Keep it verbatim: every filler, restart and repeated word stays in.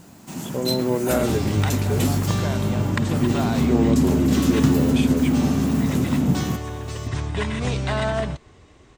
Son rollerle birlikte bir yola doğru gidiyor yavaş yavaş.